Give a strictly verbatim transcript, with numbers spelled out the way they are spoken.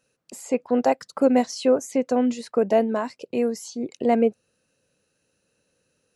Ses contacts commerciaux s'étendent jusqu'au Danemark et aussi l'Amérique.